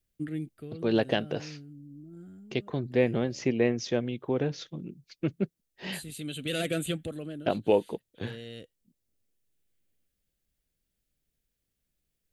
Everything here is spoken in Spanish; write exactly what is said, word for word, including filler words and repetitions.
Un rincón Pues la del cantas. Qué alma. condeno en eh, silencio a mi corazón. Sí, si me supiera la canción por lo menos. Tampoco. Eh,